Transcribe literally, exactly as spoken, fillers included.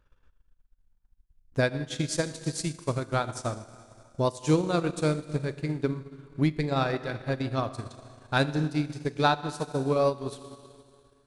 Then she sent to seek for her grandson, whilst Julnar returned to her kingdom, weeping-eyed and heavy-hearted. And indeed the gladness of the world was